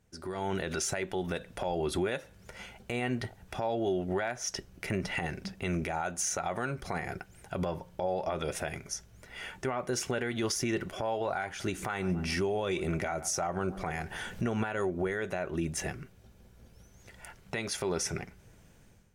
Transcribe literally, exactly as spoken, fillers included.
has grown a disciple that Paul was with, and Paul will rest content in God's sovereign plan above all other things. Throughout this letter, you'll see that Paul will actually find joy in God's sovereign plan, no matter where that leads him. Thanks for listening.